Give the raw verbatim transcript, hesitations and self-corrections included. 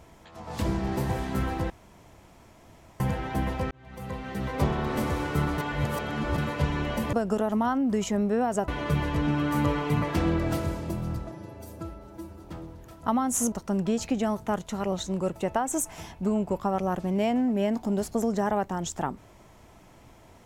Көрөрман дүйшөмбү азат. Амансыздыктын кечки жаңылыктар чыгарылышын көрүп жатасыз. Бүгүнкү кабарлар менен мен Кундуз Кызылжарова тааныштырам.